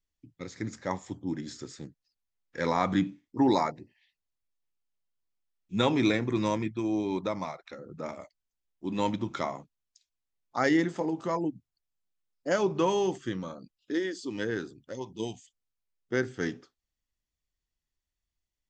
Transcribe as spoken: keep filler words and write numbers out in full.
Parece aqueles carros futuristas, assim. Ela abre pro lado. Não me lembro o nome do, da marca, da, o nome do carro. Aí ele falou que o alu... é o Dolphin, mano. Isso mesmo, é o Dolphin. Perfeito.